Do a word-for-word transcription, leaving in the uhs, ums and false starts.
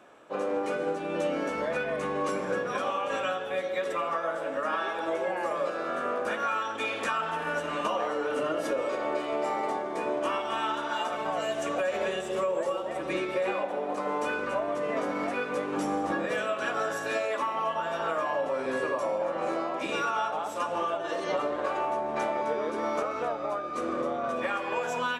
Cowboys like